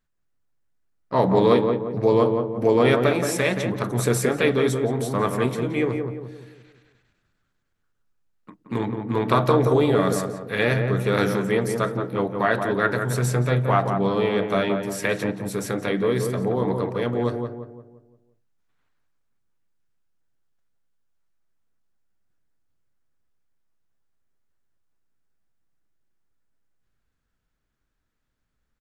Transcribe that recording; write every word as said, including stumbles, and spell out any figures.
Ó, o Bolonha, o Bolonha, o Bolonha tá em sétimo, tá com sessenta e dois pontos, tá na frente do Milan. Não, não tá tão ruim, nossa. É, porque a Juventus tá com, é o quarto lugar, tá com sessenta e quatro. O Bolonha tá em sétimo com sessenta e dois, tá boa, é uma campanha boa.